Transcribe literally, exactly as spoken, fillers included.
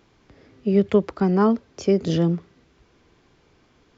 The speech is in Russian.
ютуб канал ти джим